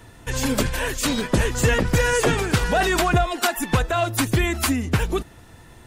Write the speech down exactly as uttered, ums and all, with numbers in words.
balibona mukati bata utifiti